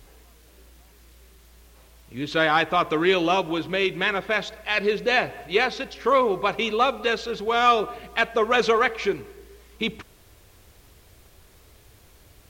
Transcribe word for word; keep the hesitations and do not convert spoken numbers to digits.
You say, I thought the real love was made manifest at his death. Yes, it's true, but he loved us as well at the resurrection. He